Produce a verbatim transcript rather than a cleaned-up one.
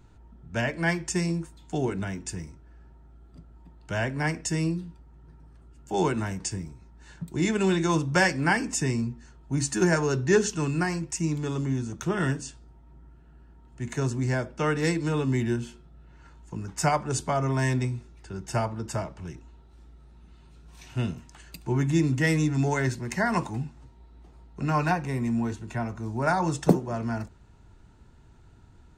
back nineteen, forward nineteen. Back nineteen, forward nineteen. Well, even when it goes back nineteen, we still have an additional nineteen millimeters of clearance because we have thirty-eight millimeters from the top of the spotter landing to the top of the top plate. Hmm. But we're getting gain even more ace mechanical. Well, no, not gaining more ace mechanical. What I was told by the manufacturer.